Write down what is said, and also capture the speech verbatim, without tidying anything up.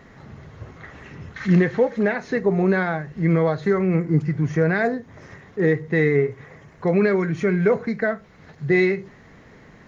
INEFOP nace como una innovación institucional, este, como una evolución lógica de